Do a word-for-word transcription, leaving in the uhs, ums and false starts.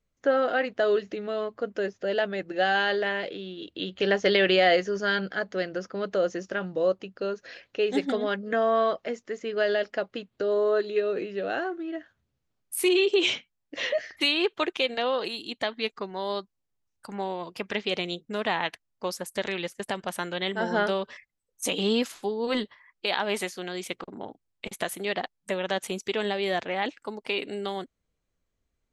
Todo ahorita último con todo esto de la Met Gala y, y que las celebridades usan atuendos como todos estrambóticos, que dice Ujú. como, no, este es igual al Capitolio, y yo, ah, mira. Sí, sí, ¿por qué no? Y, y también como, como que prefieren ignorar cosas terribles que están pasando en el Ajá. mundo. Sí, full. Eh, a veces uno dice como, esta señora de verdad se inspiró en la vida real, como que no,